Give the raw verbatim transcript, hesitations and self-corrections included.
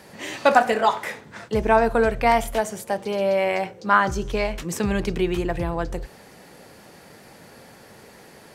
Poi parte il rock. Le prove con l'orchestra sono state magiche. Mi sono venuti i brividi la prima volta.